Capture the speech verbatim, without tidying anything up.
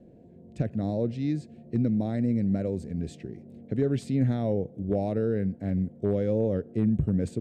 technologies in the mining and metals industry. Have you ever seen how water and, and oil are impermissible